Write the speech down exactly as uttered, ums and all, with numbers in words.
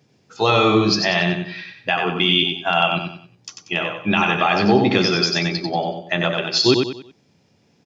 flows, and that would be um, you know, not advisable because those things won't end up in a solution.